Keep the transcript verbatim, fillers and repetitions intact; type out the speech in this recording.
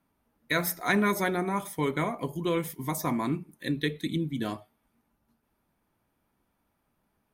Erst einer seiner Nachfolger, Rudolf Wassermann, entdeckte ihn wieder.